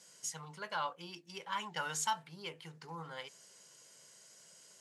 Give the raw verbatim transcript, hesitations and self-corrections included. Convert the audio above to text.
Isso é muito legal. E, e ah, então, eu sabia que o Duna